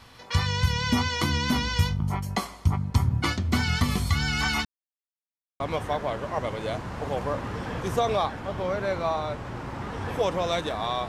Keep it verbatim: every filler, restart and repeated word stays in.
咱们罚款是二百块钱，不扣分。第三个，它作为这个货车来讲，